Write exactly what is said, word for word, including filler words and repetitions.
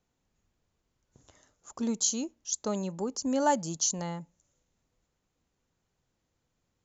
включи что нибудь мелодичное